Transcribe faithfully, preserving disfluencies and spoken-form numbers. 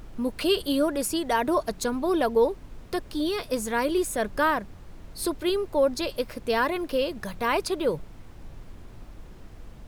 मूंखे इहो ॾिसी ॾाढो अचंभो लॻो त कीअं इज़राइली सरकार सुप्रीम कोर्ट जे इख़्तियारनि खे घटाए छॾियो।